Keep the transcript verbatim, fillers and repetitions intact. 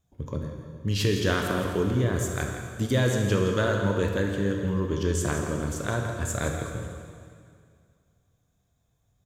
میکنه. میشه جعفرقلی اسعد. دیگه از اینجا به بعد ما بهتره که اون رو به جای سردار اسعد اسعد بخونیم.